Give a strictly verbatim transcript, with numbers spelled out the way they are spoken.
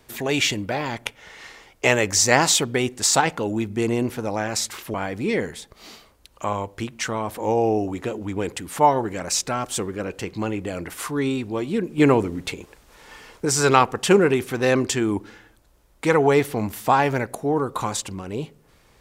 inflation back and exacerbate the cycle we've been in for the last five years. Uh, peak trough, oh, we got we went too far, we got to stop, so we got to take money down to free. Well, you you know the routine. This is an opportunity for them to get away from five and a quarter cost of money